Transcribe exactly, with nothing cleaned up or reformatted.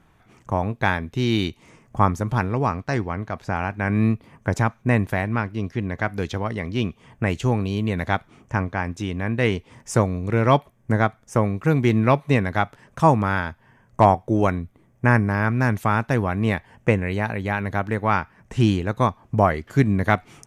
ของการที่ความสัมพันธ์ระหว่างไต้หวันกับสหรัฐนั้นกระชับแน่นแฟ้นมากยิ่งขึ้นนะครับโดยเฉพาะอย่างยิ่งในช่วงนี้เนี่ยนะครับทางการจีนนั้นได้ส่งเรือรบนะครับส่งเครื่องบินรบเนี่ยนะครับเข้ามาก่อกวนน่านน้ำน่านฟ้าไต้หวันเนี่ยเป็นระยะระยะนะครับเรียกว่าทีแล้วก็บ่อยขึ้นนะครับ